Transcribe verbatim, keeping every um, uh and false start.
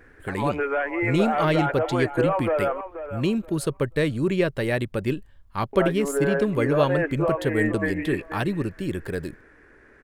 Neem oil பற்றிய குறிப்பீட்டை நீம் பூசப்பட்ட urea தயாரிப்பதில் அப்படியே சிறிதும் வழுவாமல் பின்பற்ற வேண்டும் என்று அறிவுறுத்தி இருக்கிறது.